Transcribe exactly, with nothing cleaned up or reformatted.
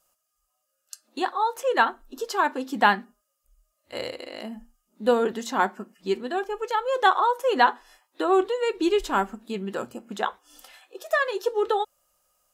Ya altı ile iki çarpı ikiden e, dördü çarpıp yirmi dört yapacağım ya da altı ile dördü ve biri çarpıp yirmi dört yapacağım. iki tane iki burada